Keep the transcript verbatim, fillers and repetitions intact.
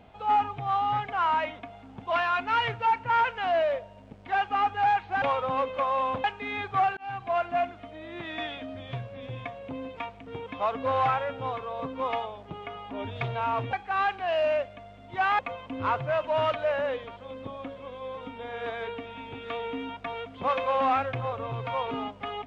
ধর্ম নাই দয়া নাই যেখানে কেদাবে সরকনি গলে বলেন সি সি সি স্বর্গ আর নরক করি না কানে আছে বলে শুধু শুনেছি স্বর্গ আর নরক